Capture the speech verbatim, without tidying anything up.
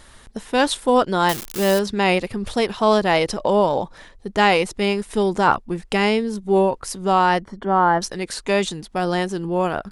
The first fortnight was made a complete holiday to all, the days being filled up with games, walks, rides, drives, and excursions by land and water.